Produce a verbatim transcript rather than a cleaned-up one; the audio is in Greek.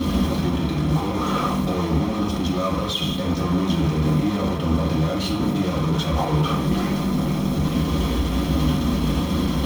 Ο ηγούμενος της λάβας ενθρονίζεται ή από τον Πατριάρχη ή από τον Εξαρχόντο.